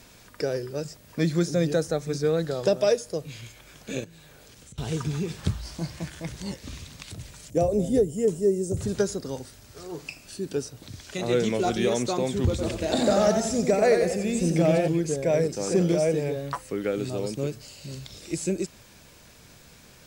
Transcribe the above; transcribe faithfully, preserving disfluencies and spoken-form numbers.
Geil, was? Ich wusste noch nicht, dass da Friseure gab. Da beißt er. Ja, und hier, hier, hier, hier ist er viel besser drauf. Oh, viel besser. Kennt ihr die Platten, die Stormtroopers auf der Erde? Ja, die sind geil, also die sind geil, die sind geil, die sind lustig. Voll geiles Sound.